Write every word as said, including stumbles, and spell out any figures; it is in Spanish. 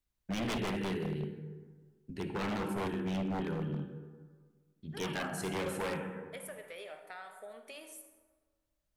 También depende de, de cuándo fue el vínculo y, y qué No, tan serio fue. eso que te digo, estaban juntis